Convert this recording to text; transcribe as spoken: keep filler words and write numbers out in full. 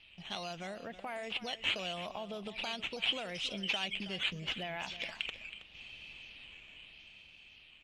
however, requires wet soil, although the plants will flourish in dry conditions thereafter.